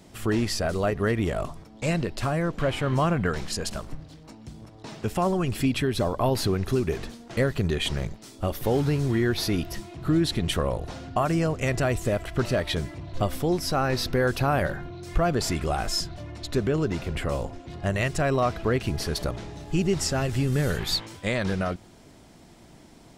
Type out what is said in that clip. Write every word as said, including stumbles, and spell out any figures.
free satellite radio, and a tire pressure monitoring system. The following features are also included: air conditioning, a folding rear seat, cruise control, audio anti-theft protection, a full-size spare tire, privacy glass, stability control, an anti-lock braking system, heated side view mirrors, and an